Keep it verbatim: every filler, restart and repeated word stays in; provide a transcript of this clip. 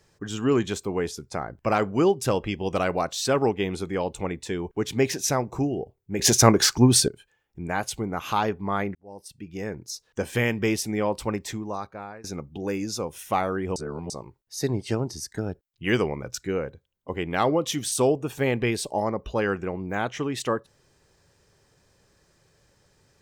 which is really just a waste of time. But I will tell people that I watched several games of the all twenty-two, which makes it sound cool, makes it sound exclusive. And that's when the hive mind waltz begins. The fan base in the all twenty-two lock eyes in a blaze of fiery hopes. Sidney Jones is good. You're the one that's good. Okay, now once you've sold the fan base on a player, they'll naturally start